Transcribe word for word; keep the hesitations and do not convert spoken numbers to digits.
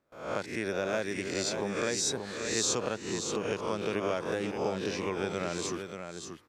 a partire dall'area di crisi complessa e soprattutto per quanto riguarda il ponte ciclopedonale sul